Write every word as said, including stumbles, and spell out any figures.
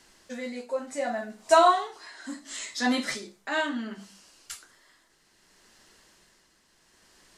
Je vais les compter en même temps. J'en ai pris un,